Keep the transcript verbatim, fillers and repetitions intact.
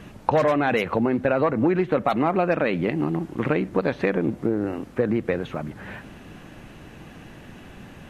Coronaré como emperador, muy listo el Papa, no habla de rey, ¿eh? No, no, el rey puede ser eh, Felipe de Suabia.